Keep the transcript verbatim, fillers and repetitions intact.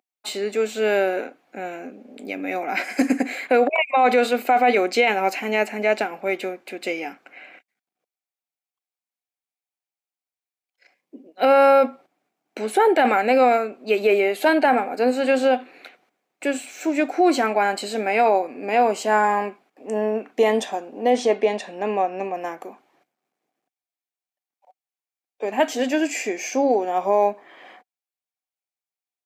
其实就是嗯也没有了，呃外贸就是发发邮件，然后参加参加展会就就这样。呃，不算代码，那个也也也算代码嘛，但是就是就是数据库相关的，其实没有没有像嗯编程那些编程那么那么那个。对，它其实就是取数，然后